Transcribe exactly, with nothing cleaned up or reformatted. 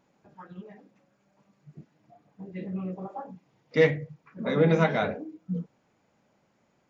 ¿Qué? ¿Qué vienes a sacar?